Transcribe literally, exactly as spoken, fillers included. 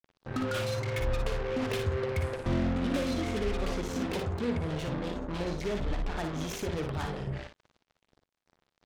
Imaginez si l'être s'est si porté dans la journée mondiale de la paralysie cérébrale.